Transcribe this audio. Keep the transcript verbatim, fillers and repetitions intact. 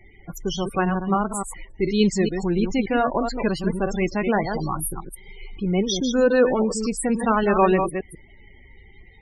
Erzbischof Reinhard Marx bediente Politiker und Kirchenvertreter gleichermaßen. Die Menschenwürde und die zentrale Rolle